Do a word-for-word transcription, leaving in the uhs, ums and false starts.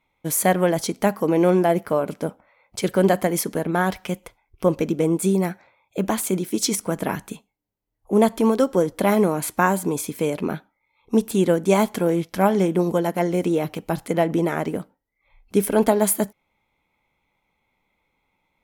Osservo la città come non la ricordo, circondata di supermarket, pompe di benzina e bassi edifici squadrati. Un attimo dopo il treno a spasmi si ferma. Mi tiro dietro il trolley lungo la galleria che parte dal binario. Di fronte alla stazione